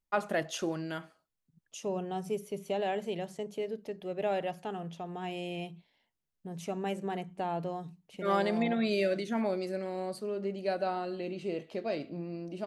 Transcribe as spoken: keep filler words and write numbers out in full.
L'altra è Chun. Chon, sì, sì, sì, allora sì, le ho sentite tutte e due, però in realtà non ci ho mai, non ci ho mai smanettato. Ci No, nemmeno devo... io, diciamo che mi sono solo dedicata alle ricerche, poi mh, diciamo